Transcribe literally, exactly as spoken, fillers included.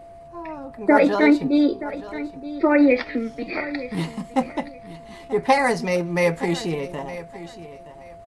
Oh, congratulations. So it's going to be, so it's going to be four years from now. Your parents may may appreciate that. May appreciate that.